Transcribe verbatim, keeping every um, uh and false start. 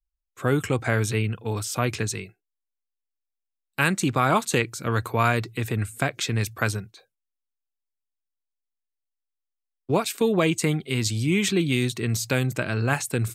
prochlorperazine or cyclizine. Antibiotics are required if infection is present. Watchful waiting is usually used in stones that are less than